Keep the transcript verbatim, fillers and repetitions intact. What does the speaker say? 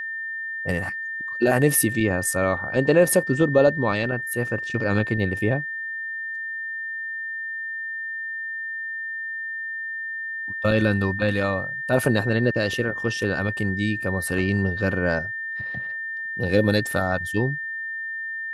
يعني الحاجات دي كلها نفسي فيها الصراحة. انت نفسك تزور بلد معينة، تسافر تشوف الاماكن اللي فيها؟ تايلاند وبالي. اه تعرف ان احنا لنا تأشيرة نخش الاماكن دي كمصريين من غير من غير ما ندفع رسوم.